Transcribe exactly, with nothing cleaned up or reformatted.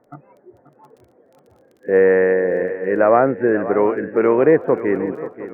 eh, el avance del pro, el progreso que